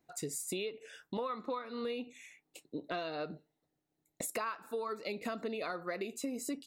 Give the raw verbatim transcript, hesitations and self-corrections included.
to see it. More importantly, uh, Scott, Forbes, and company are ready to secure